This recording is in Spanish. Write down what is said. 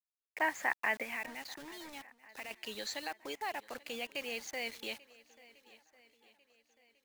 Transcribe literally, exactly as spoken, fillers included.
casa a dejarme a su niña para que yo se la cuidara porque ella quería irse de fiesta.